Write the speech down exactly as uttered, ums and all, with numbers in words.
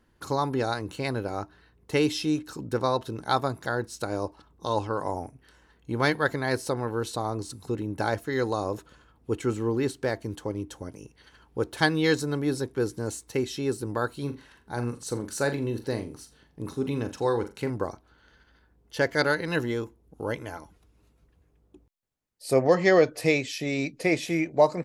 Colombia, and Canada, Tayshia developed an avant-garde style all her own. You might recognize some of her songs, including Die For Your Love, which was released back in twenty twenty. With ten years in the music business, Tayshia is embarking on some exciting new things, including a tour with Kimbra. Check out our interview right now. So we're here with Tayshia. Tayshia, welcome